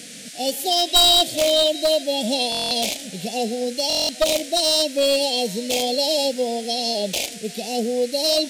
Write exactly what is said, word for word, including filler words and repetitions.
صبح خورده بها کهوده پر باب از مالا بغم کهوده